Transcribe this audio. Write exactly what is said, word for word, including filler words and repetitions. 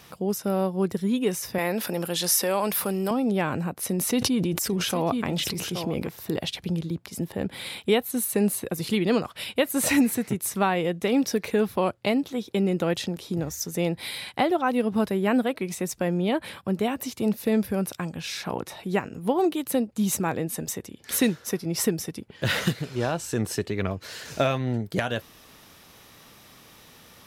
Großer Rodriguez-Fan von dem Regisseur und vor neun Jahren hat Sin City die Zuschauer City, die einschließlich Zuschauer. mir geflasht. Ich habe ihn geliebt, diesen Film. Jetzt ist Sin City, also ich liebe ihn immer noch, jetzt ist Sin City zwei, A Dame to Kill For, endlich in den deutschen Kinos zu sehen. Eldoradio-Reporter Jan Reckwig ist jetzt bei mir und der hat sich den Film für uns angeschaut. Jan, worum geht's denn diesmal in Sin City? Sin City, nicht Sim City. Ja, Sin City, genau. Ähm, ja, der